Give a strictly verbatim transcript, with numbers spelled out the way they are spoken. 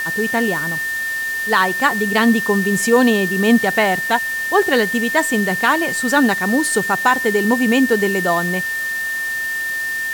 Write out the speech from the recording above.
italiano. Laica, di grandi convinzioni e di mente aperta, oltre all'attività sindacale, Susanna Camusso fa parte del movimento delle donne